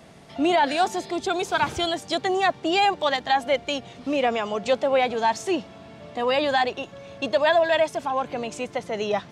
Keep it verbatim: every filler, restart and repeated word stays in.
Mira, Dios escuchó mis oraciones. Yo tenía tiempo detrás de ti. Mira, mi amor, yo te voy a ayudar, sí. Te voy a ayudar y, y te voy a devolver ese favor que me hiciste ese día.